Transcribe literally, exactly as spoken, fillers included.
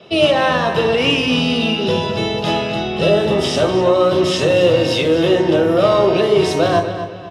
I believe when someone says you're in the wrong place, my